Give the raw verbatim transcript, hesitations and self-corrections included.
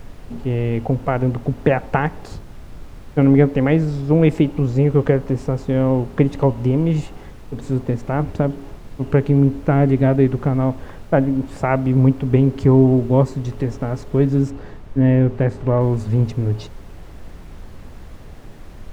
que é comparando com o P-Ataque. Se eu não me engano, tem mais um efeitozinho que eu quero testar, assim, é o Critical Damage. Eu preciso testar, sabe? Pra quem tá ligado aí do canal, sabe muito bem que eu gosto de testar as coisas, né? Eu testo lá os vinte minutos.